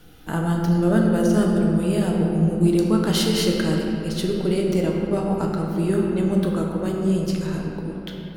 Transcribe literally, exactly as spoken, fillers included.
Abantu nibaba nibaza aha mirimo yaabo omu bwire bw'akasheshe kare ekirikureetera kubaho akavuyo n'emotoka kuba nyingi aha ruguuto